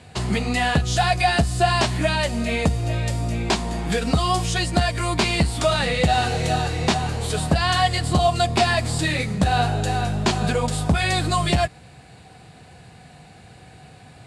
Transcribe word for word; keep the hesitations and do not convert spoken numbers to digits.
Меня от шага сохранит, вернувшись на круги своя. Все станет словно как всегда, вдруг вспыхнув я.